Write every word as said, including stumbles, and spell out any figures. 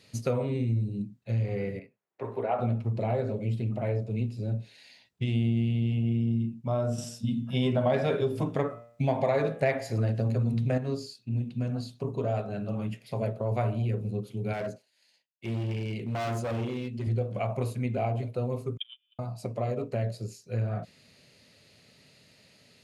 estão é, procurados, né, por praias. Obviamente tem praias bonitas, né? E, mas, e, e ainda mais eu fui para uma praia do Texas, né? Então que é muito menos, muito menos procurada, né? Normalmente o pessoal vai para o Havaí, alguns outros lugares. E, mas aí, devido à à proximidade, então eu fui para essa praia do Texas. É,